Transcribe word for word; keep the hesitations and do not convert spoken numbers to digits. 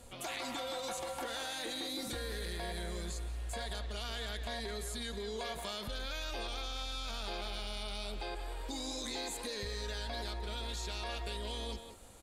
Tem Deus, fé em Deus. Segue a praia que eu sigo a favela. O isqueiro é minha prancha, lá tem onda.